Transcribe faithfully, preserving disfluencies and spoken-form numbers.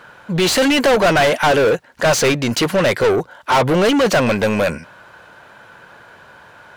बिसोरनि दावगानाय आरो गासै दिन्थिफुंनायखौ आबुङै मोजां मोनदोंमोन।